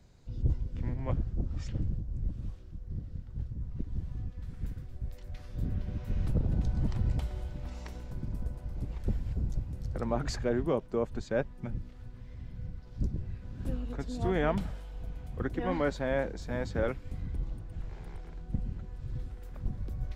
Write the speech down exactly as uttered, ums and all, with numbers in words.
Er der Max gerade überhaupt da auf der Seite? Ne? Ja, kannst du ihm? Oder gib ja. mir mal sein, sein Seil.